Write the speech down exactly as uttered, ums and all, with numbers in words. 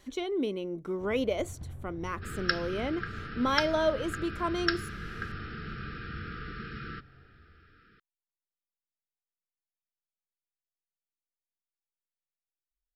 meaning greatest, from Maximilian. Milo is becoming...